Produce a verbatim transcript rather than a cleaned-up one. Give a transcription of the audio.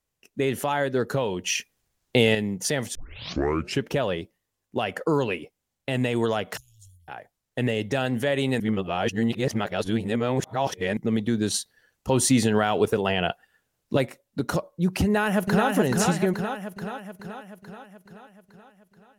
they'd fired their coach in San Francisco, Chip Kelly, like early, and they were like, and they had done vetting and let me do this postseason route with Atlanta. Like the you cannot have confidence. He's going to have, cannot have, cannot have, cannot have, cannot have, cannot have, cannot have, cannot have.